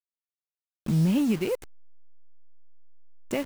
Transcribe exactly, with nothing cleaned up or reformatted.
Meen je dit?